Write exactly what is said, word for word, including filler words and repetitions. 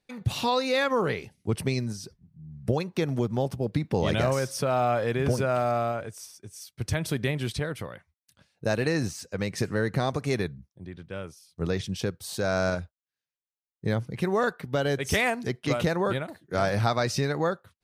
polyamory, which means boinking with multiple people. You I know, guess. it's uh, it is Boink. uh, it's it's potentially dangerous territory. That it is. It makes it very complicated. Indeed, it does. Relationships, uh, you know, it can work, but it's, it can. It, it but, can work. You know, uh, have I seen it work?